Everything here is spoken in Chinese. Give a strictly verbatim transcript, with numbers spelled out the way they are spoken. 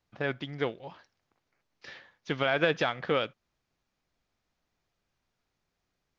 他就盯着我，就本来在讲课，